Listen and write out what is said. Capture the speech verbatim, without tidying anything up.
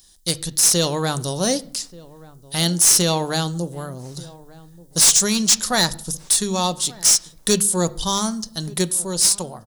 It could sail around the lake and sail around the world. A strange craft with two objects, good for a pond and good for a storm.